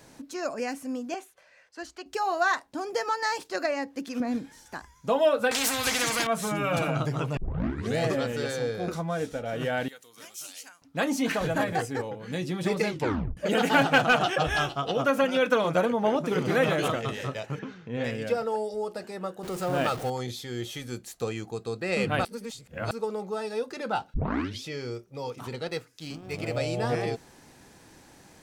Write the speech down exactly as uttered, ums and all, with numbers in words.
中お休みです。そして今日はとんでもない人がやってきました。どうもザキヤマのできでございます。ね、そこ構えたらいやありがとうございます。何しに来たのじゃないですよ。ね、事務所の店舗。いや太田さんに言われたら誰も守ってくれてないじゃないですか。いやいやいやいや一応あの大竹誠さんはまあ今週手術ということで、はい、まあ術後の具合が良ければ来週のいずれかで復帰できればいいなという。